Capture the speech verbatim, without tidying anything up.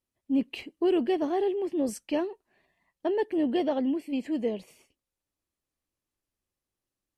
Nekk ur ugadeɣ ara lmut n uẓekka am wakken ugadeɣ lmut di tudert.